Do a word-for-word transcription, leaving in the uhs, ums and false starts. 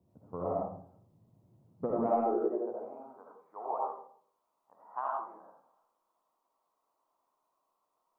for us, but rather it is a means of joy and happiness.